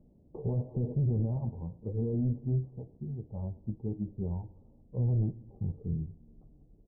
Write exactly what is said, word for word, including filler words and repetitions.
Trois statues de marbre, réalisées chacune par un sculpteur différent, ornent son sommet.